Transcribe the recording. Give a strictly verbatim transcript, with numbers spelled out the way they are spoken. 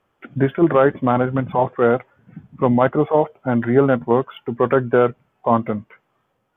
digital rights management software from Microsoft and Real Networks to protect their content.